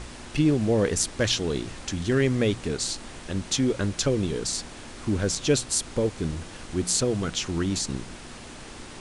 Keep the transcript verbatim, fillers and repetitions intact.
appeal more especially to Eurymachus and to Antonius, who has just spoken with so much reason.